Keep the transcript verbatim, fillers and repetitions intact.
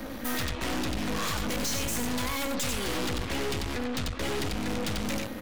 I've been chasing that dream.